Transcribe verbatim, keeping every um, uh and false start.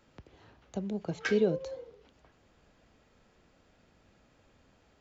tabuko вперед